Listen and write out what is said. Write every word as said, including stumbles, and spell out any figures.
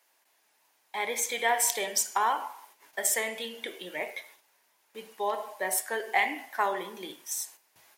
Aristida stems are ascending to erect, with both basal and cauline leaves.